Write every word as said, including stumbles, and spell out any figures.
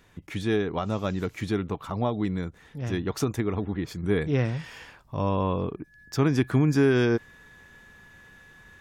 규제 완화가 아니라 규제를 더 강화하고 있는 예. 이제 역선택을 하고 계신데, 예. 어, 저는 이제 그 문제